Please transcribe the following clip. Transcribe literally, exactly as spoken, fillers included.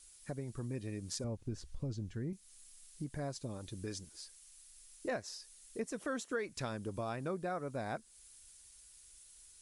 Having permitted himself this pleasantry, he passed on to business. "Yes, it's a first-rate time to buy, no doubt of that."